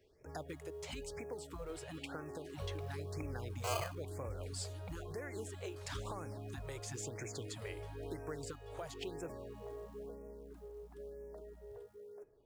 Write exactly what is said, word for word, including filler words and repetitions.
epic that takes people's photos and turns them into nineteen nineties epic photos. Now, there is a ton that makes this interesting to me. It brings up questions of